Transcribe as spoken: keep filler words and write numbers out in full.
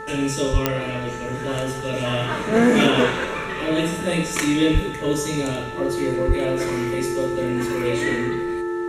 And so far, I have like butterflies, but uh, uh, I'd like to thank Steven for posting uh, parts of your workouts on Facebook. They're an inspiration.